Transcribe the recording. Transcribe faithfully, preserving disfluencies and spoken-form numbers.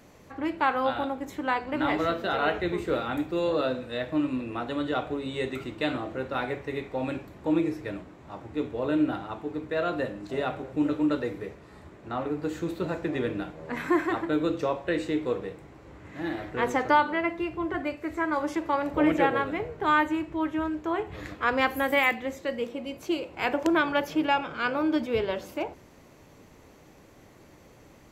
কারো কোনো কিছু লাগলে নাম্বার আছে। আর একটা বিষয়, আমি তো এখন মাঝে মাঝে আপুর ইয়ে দেখি, কেন আপনারা তো আগের থেকে কমেন্ট কমে গেছে কেন? আপুকে বলেন না, আপুকে প্যারা দেন যে আপু কোনটা কোনটা দেখবে, নাহলে কিন্তু সুস্থ থাকতে দিবেন না, আপনাকে জবটাই সে করবে। হ্যাঁ, আচ্ছা, তো আপনারা কি কোনটা দেখতে চান অবশ্যই কমেন্ট করে জানাবেন। তো আজ এই পর্যন্তই, আমি আপনাদের অ্যাড্রেসটা দেখে দিচ্ছি। এতক্ষণ আমরা ছিলাম আনন্দ জুয়েলার্সে।